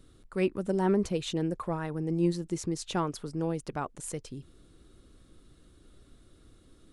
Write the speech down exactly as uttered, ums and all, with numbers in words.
Great were the lamentation and the cry when the news of this mischance was noised about the city.